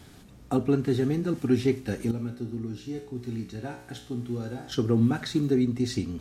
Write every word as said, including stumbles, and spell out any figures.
El plantejament del projecte i la metodologia que utilitzarà es puntuarà sobre un màxim de vint-i-cinc.